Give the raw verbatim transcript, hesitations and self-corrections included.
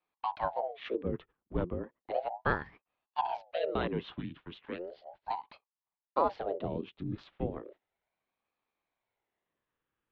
Interval, Schubert, Weber, and even Bach, in his B minor suite for strings and flute, also indulged in this form.